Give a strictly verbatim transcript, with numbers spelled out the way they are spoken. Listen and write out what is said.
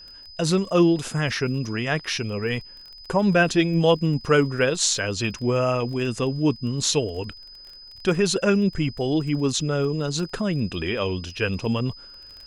as an old-fashioned reactionary, combating modern progress, as it were, with a wooden sword. To his own people he was known as a kindly old gentleman,